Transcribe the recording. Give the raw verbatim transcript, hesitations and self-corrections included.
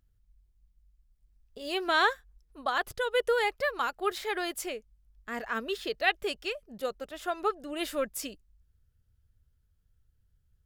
এ মা! বাথটবে তো একটা মাকড়সা রয়েছে আর আমি সেটার থেকে যতটা সম্ভব দূরে সরছি।